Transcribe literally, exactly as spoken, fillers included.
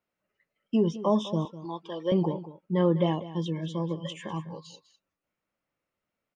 He was also multilingual, no doubt as a result of his travels.